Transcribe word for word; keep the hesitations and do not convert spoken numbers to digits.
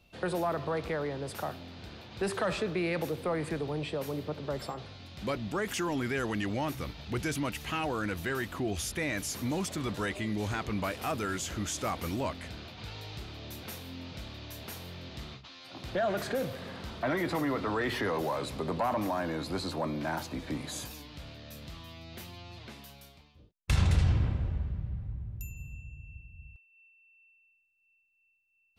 There's a lot of brake area in this car. This car should be able to throw you through the windshield when you put the brakes on. But brakes are only there when you want them. With this much power and a very cool stance, most of the braking will happen by others who stop and look. Yeah, it looks good. I know you told me what the ratio was, but the bottom line is this is one nasty piece.